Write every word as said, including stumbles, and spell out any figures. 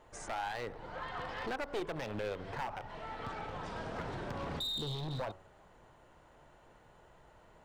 ซ้ายแล้วก็ตีตำแหน่งเดิมครับนี่บอล